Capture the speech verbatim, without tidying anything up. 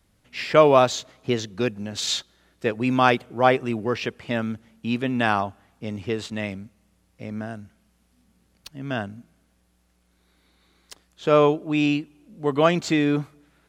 Show us His goodness, that we might rightly worship Him even now in His name. Amen. Amen. So we we're going to